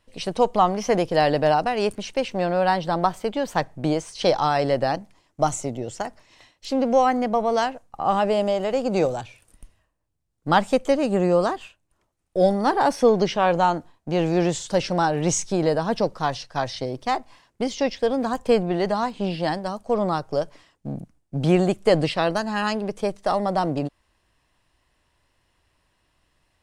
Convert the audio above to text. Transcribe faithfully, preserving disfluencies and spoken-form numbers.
İşte toplam lisedekilerle beraber yetmiş beş milyon öğrenciden bahsediyorsak biz, şey aileden bahsediyorsak. Şimdi bu anne babalar A V M'lere gidiyorlar. Marketlere giriyorlar. Onlar asıl dışarıdan bir virüs taşıma riskiyle daha çok karşı karşıyayken biz çocukların daha tedbirli, daha hijyen, daha korunaklı, birlikte dışarıdan herhangi bir tehdit almadan birlikte